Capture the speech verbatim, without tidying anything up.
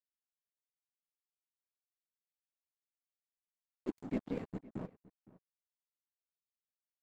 Тебе приятно, тебе приятно.